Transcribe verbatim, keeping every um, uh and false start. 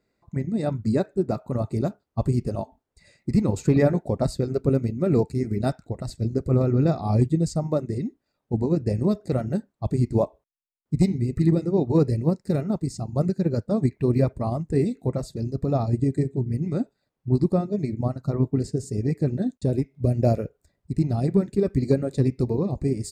මෙන්ම යම් බියක්ද දක්වනවා කියලා අපි හිතනවා. ඉතින් ඕස්ට්‍රේලියානු කොටස් වෙළඳපොළ මෙන්ම ලෝකයේ වෙනත් කොටස් වෙළඳපොළවල් වල ආයෝජන සම්බන්ධයෙන් ඔබව දැනුවත් කරන්න අපි හිතුවා. ඉතින් මේ පිළිබඳව ඔබව දැනුවත් කරන්න අපි සම්බන්ධ කරගත්තා වික්ටෝරියා ප්‍රාන්තයේ කොටස් වෙළඳපොළ ආයෝජකයෙකු මෙන්ම මෘදුකාංග නිර්මාණකරුවෙකු ලෙස සේවය කරන චරිත් බණ්ඩාර. ඉතින් ආයුබෝවන් කියලා පිළිගන්නවා චරිත් ඔබව අපේ